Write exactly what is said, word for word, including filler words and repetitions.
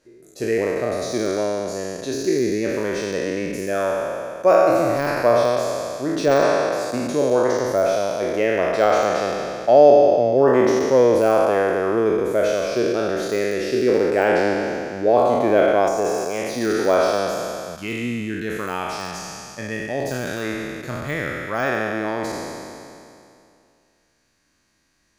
today when it comes to student loans and just give you the information that you need to know. But if you have questions, reach out, speak to a mortgage professional. Again, like Josh mentioned, all mortgage pros out there that are really professional should understand. They should be able to guide you, walk you through that process, answer your questions, give you your different options, and then ultimately compare, right? And we always